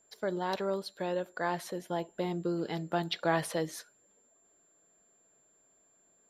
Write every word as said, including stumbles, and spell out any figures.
For lateral spread of grasses like bamboo and bunch grasses.